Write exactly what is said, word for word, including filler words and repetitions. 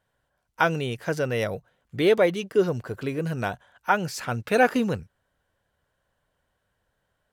आंनि खाजोनायाव बेबायदि गोहोम खोख्लैगोन होन्ना आं सानफेराखैमोन!